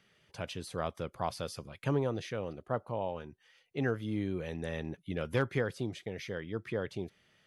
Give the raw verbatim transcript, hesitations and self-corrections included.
touches throughout the process of like coming on the show and the prep call and interview. And then, you know, their P R team is going to share, your P R team.